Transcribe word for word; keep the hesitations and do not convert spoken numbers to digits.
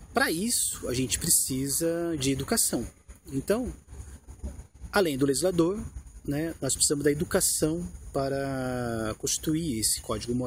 Para isso, a gente precisa de educação. Então, além do legislador, né, nós precisamos da educação para constituir esse código moral.